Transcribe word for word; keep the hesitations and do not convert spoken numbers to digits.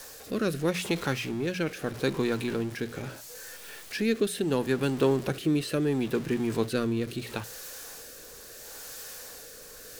oraz właśnie Kazimierza czwartego Jagiellończyka. Czy jego synowie będą takimi samymi dobrymi wodzami jak ich tata?